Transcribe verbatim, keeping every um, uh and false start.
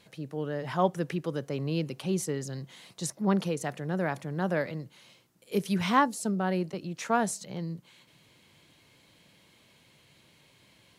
people to help the people that they need, the cases, and just one case after another after another. And if you have somebody that you trust and